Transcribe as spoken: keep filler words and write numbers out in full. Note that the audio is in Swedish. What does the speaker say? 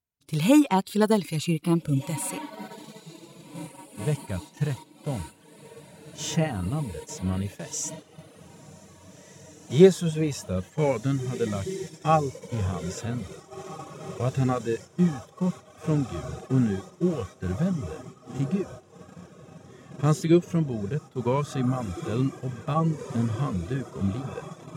till hej at filadelfiakyrkan punkt se. Vecka tretton. Tjänandets manifest. Jesus visste att Fadern hade lagt allt i hans händer och att han hade utgått från Gud och nu återvände till Gud. Han steg upp från bordet, tog av sig manteln och band en handduk om livet.